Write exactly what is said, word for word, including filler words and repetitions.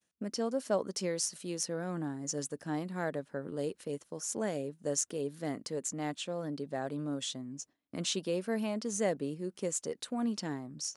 Matilda felt the tears suffuse her own eyes as the kind heart of her late faithful slave thus gave vent to its natural and devout emotions, and she gave her hand to Zebby, who kissed it twenty times.